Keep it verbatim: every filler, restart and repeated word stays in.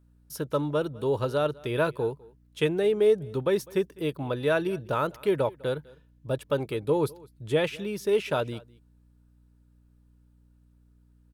सितंबर दो हजार तेरह को चेन्नई में दुबई स्थित एक मलयाली दाँत के डॉक्टर, बचपन के दोस्त जैशली से शादी।